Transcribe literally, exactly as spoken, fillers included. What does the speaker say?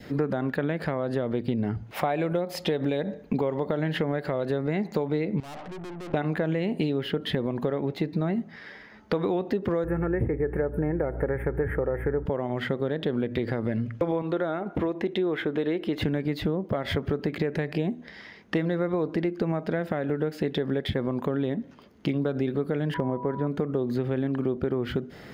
কিন্তু দানকালে খাওয়া যাবে কিনা। ফাইলোডক্স ট্যাবলেট গর্ভকালীন সময় খাওয়া যাবে, তবে মাতৃদুগ্ধ দানকালে এই ওষুধ সেবন করা উচিত নয়। তবে অতি প্রয়োজন হলে সেক্ষেত্রে আপনি ডাক্তারের সাথে সরাসরি পরামর্শ করে ট্যাবলেটটি খাবেন। তো বন্ধুরা, প্রতিটি ওষুধেরই কিছু না কিছু পার্শ্ব প্রতিক্রিয়া থাকে, তেমনিভাবে অতিরিক্ত মাত্রায় ফাইলোডক্স এই ট্যাবলেট সেবন করলে কিংবা দীর্ঘকালীন সময় পর্যন্ত ডক্সোভ্যালিন গ্রুপের ওষুধ